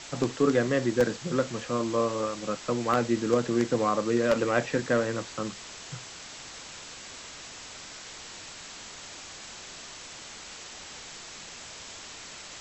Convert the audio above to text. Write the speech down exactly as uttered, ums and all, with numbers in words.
دكتور جامعي بيدرس، بيقول لك ما شاء الله مرتبه معدي دلوقتي، ويركب عربية اللي معاه في شركة هنا في سنة.